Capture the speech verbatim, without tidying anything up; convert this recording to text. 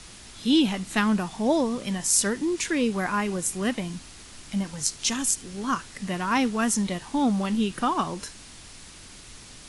He had found a hole in a certain tree where I was living, and it was just luck that I wasn't at home when he called.